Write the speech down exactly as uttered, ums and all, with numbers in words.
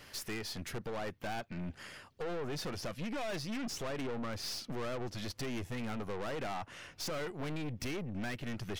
this and Triple Eight that and all of this sort of stuff. You guys, you and Slatey almost were able to just do your thing under the radar. So when you did make it into the